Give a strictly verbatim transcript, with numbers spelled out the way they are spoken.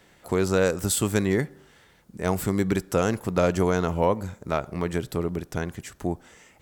coisa The Souvenir. É um filme britânico da Joanna Hogg, uma diretora britânica, tipo...